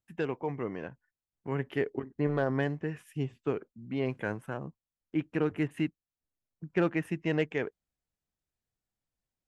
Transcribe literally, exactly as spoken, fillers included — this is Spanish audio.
sí te lo compro, mira, porque últimamente sí estoy bien cansado y creo que sí, creo que sí tiene que,